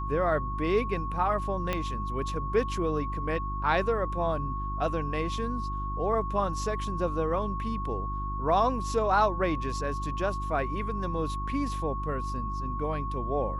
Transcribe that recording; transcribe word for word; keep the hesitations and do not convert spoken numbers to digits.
There are big and powerful nations which habitually commit either upon other nations or upon sections of their own people wrongs so outrageous as to justify even the most peaceful persons in going to war.